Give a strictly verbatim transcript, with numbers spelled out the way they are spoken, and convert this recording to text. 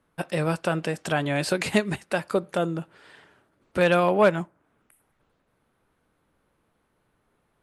Es bastante extraño eso que me estás contando. Pero bueno,